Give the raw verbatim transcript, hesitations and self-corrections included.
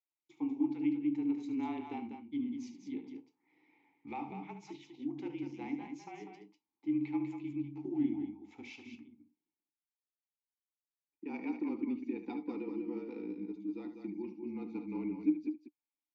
von Rotary International dann initiiert. Warum hat sich Rotary seinerzeit dem Kampf gegen Polio verschrieben? Ja, erst einmal bin ich sehr dankbar darüber, dass du sagst, den Ursprung neunzehnhundertneunundsiebzig.